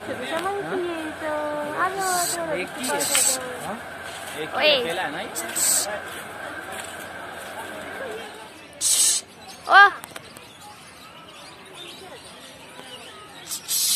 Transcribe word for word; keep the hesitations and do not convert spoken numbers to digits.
Sama itu, ano, Eki, Eki, kailan ay? Oh.